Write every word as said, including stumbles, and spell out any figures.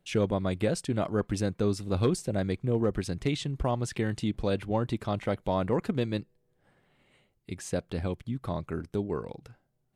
Show by my guests do not represent those of the host, and I make no representation, promise, guarantee, pledge, warranty, contract, bond, or commitment except to help you conquer the world.